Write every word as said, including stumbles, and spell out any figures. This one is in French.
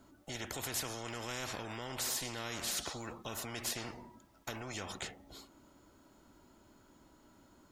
Il est professeur honoraire au Mount Sinai School of Medicine à New York.